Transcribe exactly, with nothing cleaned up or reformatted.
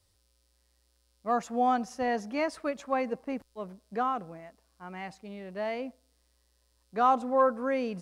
Verse one says, guess which way the people of God went? I'm asking you today. God's word reads,